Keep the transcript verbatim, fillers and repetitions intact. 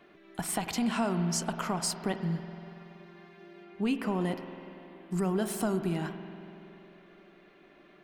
affecting homes across Britain. We call it rollophobia.